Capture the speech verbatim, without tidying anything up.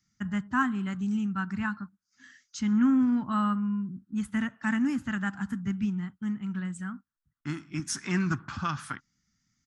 detaliile din limba greacă ce nu um, este care nu este redat atât de bine în engleză. It's in the perfect.